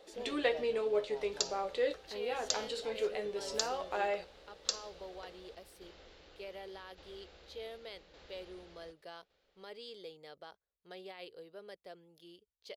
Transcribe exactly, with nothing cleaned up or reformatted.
Do let me know what you think about it. And yeah, I'm just going to end this now. I Keralagi Chairman Perumalga Mari Leinaba Mayai Oiba Matamgi